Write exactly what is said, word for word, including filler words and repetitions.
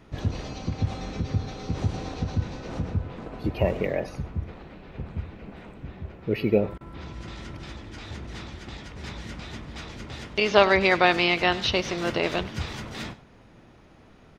She can't hear us. Where'd she go? She's over here by me again, chasing the David.